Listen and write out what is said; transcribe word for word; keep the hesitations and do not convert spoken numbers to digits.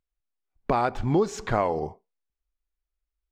Bad Muskau